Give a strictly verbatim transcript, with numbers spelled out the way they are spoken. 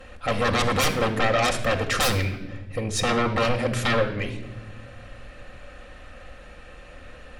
I had evidently got off by the train, and Sailor Ben had followed me.